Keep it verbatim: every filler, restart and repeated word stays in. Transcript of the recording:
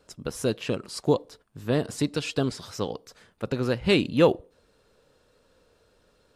בסט של סקווט, ועשית שתים עשרה חזרות, ואתה כזה, היי, יו.